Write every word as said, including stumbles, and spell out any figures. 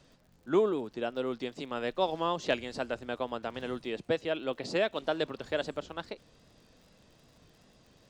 Lulu tirando el ulti encima de Kog'Maw. Si alguien salta encima de Kog'Maw también el ulti de Special. Lo que sea con tal de proteger a ese personaje.